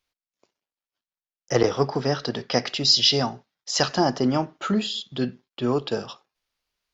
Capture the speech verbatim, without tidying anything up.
Elle est recouverte de cactus géants, certains atteignant plus de de hauteur.